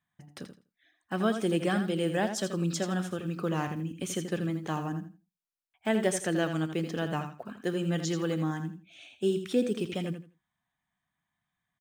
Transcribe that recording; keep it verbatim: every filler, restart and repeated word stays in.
A volte le gambe e le braccia cominciavano a formicolarmi e si addormentavano. Helga scaldava una pentola d'acqua dove immergevo le mani e i piedi che piano